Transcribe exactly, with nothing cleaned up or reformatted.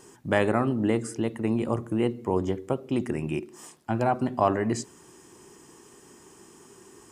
Background black select करेंगे और create project पर क्लिक करेंगे। अगर आपने ऑलरेडी